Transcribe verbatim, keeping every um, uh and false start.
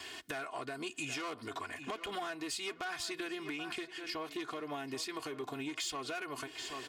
در آدمی ایجاد میکنه. ما تو مهندسی یه بحثی داریم به این که شما یه کار مهندسی میخوای بکنی، یک سازه رو میخوای